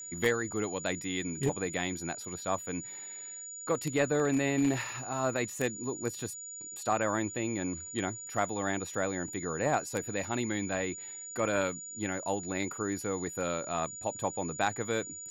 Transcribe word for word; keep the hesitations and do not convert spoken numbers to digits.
very good at what they did and the yep. top of their games and that sort of stuff, and got together, and then uh, they said, look, let's just start our own thing and, you know, travel around Australia and figure it out. So for their honeymoon, they got a, you know, old Land Cruiser with a, a pop top on the back of it,